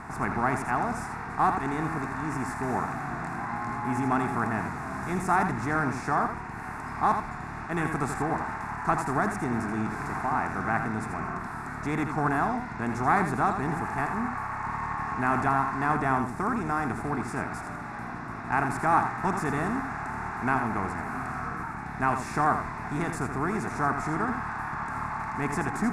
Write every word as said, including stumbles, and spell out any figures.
This is my Bryce Ellis. Up and in for the easy score. Easy money for him. Inside to Jaron Sharp. Up and in for the score. Cuts the Redskins lead to five. They're back in this one. Jaded Cornell then drives it up in for Kenton. Now down, now down thirty-nine to forty-six. Adam Scott hooks it in, and that one goes in. Now it's Sharp. He hits the three. He's a sharp shooter. Makes it a two